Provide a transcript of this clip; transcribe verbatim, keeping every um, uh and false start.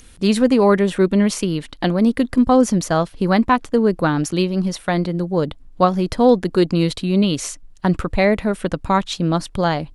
These were the orders Reuben received, and when he could compose himself, he went back to the wigwams, leaving his friend in the wood, while he told the good news to Eunice, and prepared her for the part she must play.